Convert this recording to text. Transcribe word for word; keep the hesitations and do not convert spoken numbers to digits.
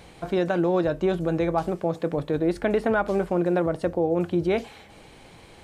काफ़ी ज़्यादा लो हो जाती है उस बंदे के पास में पहुँचते पहुँचते। तो इस कंडीशन में आप अपने फ़ोन के अंदर व्हाट्सएप को ऑन कीजिए।